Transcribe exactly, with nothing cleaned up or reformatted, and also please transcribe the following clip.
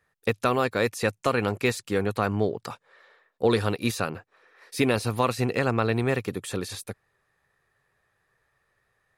että on aika etsiä tarinan keskiöön jotain muuta. Olihan isän, sinänsä varsin elämälleni merkityksellisestä